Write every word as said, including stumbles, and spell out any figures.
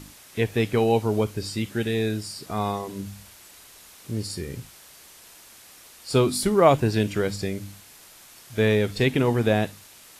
if they go over what the secret is. Um, let me see. So Suroth is interesting. They have taken over that